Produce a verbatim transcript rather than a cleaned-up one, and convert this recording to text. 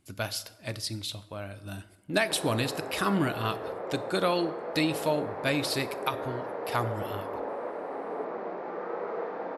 the best editing software out there. Next one is the camera app, the good old default basic Apple camera app.